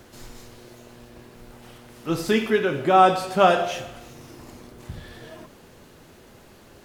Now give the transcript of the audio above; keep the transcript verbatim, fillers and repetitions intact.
The secret of God's touch